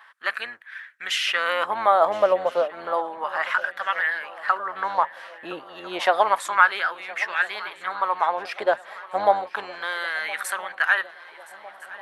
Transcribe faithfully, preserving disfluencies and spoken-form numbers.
لكن مش هم هم لو ما لو هيح- طبعا يحاولوا ان هم ي- يشغلوا نفسهم عليه او يمشوا عليه، لان هم لو ما عملوش كده هم ممكن آه، يخسروا. انت عارف